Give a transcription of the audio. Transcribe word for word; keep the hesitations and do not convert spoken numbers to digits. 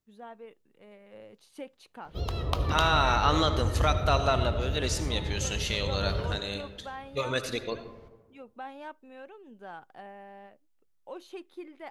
güzel bir e, çiçek çıkar. Ha anladım. Fraktallarla böyle resim mi yapıyorsun şey olarak hani Yok ben geometrik ol. yapmıyorum. Yok ben yapmıyorum da e, o şekilde